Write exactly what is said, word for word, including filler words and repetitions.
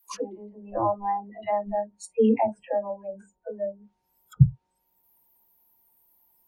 included in the online addenda. See external links below.